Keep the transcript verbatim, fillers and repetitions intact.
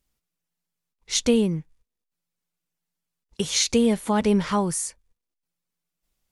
Stehen. Ich stehe vor dem Haus.